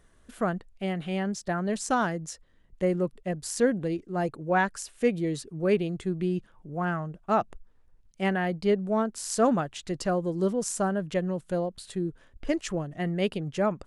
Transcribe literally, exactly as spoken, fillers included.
front and hands down their sides. They looked absurdly like wax figures waiting to be wound up. And I did want so much to tell the little son of General Phillips to pinch one and make him jump.